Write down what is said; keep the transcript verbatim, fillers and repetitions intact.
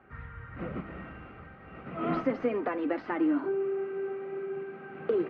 sesenta aniversario. El